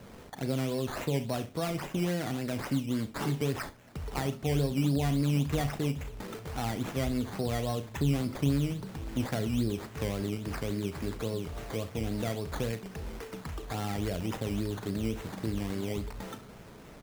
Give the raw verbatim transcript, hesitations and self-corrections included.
I'm gonna go sort by price here, and I can see the cheapest iPolo V one Mini Classic uh, is running for about two nineteen. These are used, probably. These are used. Let's go, go ahead and double check. Uh, yeah, these are used. The news is still not away.